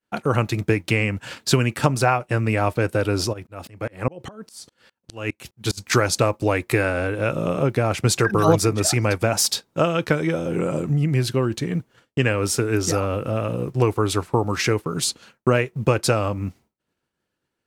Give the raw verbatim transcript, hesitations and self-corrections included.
or hunting big game. So when he comes out in the outfit that is like nothing but animal parts, like just dressed up like, uh, uh gosh, Mister Burns in the See My Vest uh, uh, musical routine, you know, is, is yeah. uh, uh, loafers or former chauffeurs, right? But um,